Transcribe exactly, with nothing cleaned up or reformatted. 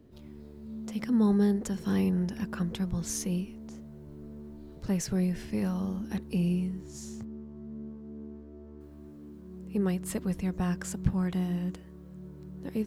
Take a moment to find a comfortable seat, a place where you feel at ease. You might sit with your back supported, or